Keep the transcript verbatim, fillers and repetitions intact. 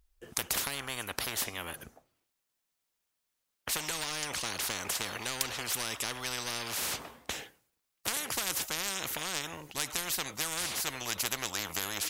the timing and the pacing of it. So no Ironclad fans here. No one who's like, I really love... Ironclad's fan, fine. Like, there's some, there are some legitimately very